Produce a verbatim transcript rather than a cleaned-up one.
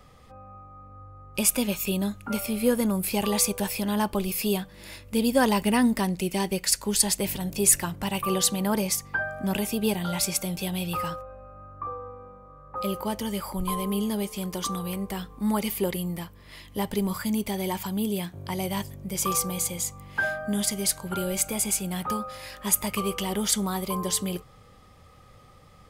Este vecino decidió denunciar la situación a la policía debido a la gran cantidad de excusas de Francisca para que los menores no recibieran la asistencia médica. El cuatro de junio de mil novecientos noventa muere Florinda, la primogénita de la familia, a la edad de seis meses. No se descubrió este asesinato hasta que declaró su madre en dos mil.